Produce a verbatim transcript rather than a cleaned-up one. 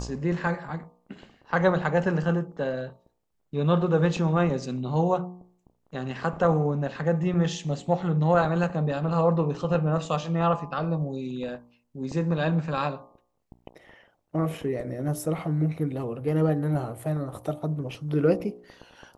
بس دي الحاجة حاجة حاجة من الحاجات اللي خلت آه، ليوناردو دافنشي مميز، ان هو يعني حتى وان الحاجات دي مش مسموح له ان هو يعملها كان بيعملها برضه، وبيخاطر بنفسه عشان يعرف يتعلم وي... ويزيد من العلم في العالم. معرفش يعني، انا الصراحه ممكن لو رجعنا بقى ان انا فعلا اختار حد مشهور دلوقتي،